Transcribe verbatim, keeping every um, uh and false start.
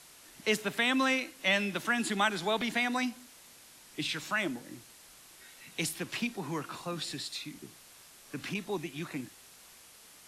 It's the family and the friends who might as well be family. It's your family. It's the people who are closest to you, the people that you can